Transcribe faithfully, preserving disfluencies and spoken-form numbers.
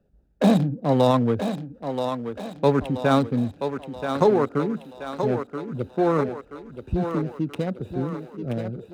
along with along with over two thousand over two thousand coworkers, coworkers, the four P C C campuses. Uh,